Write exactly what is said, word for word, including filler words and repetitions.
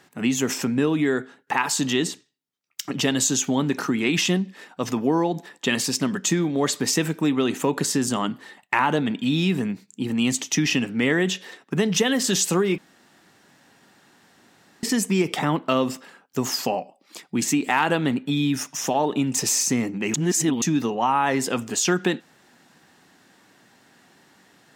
Now, these are familiar passages. Genesis one, the creation of the world. Genesis number two, more specifically, really focuses on Adam and Eve and even the institution of marriage. But then Genesis three, this is the account of the fall. We see Adam and Eve fall into sin. They listen to the lies of the serpent.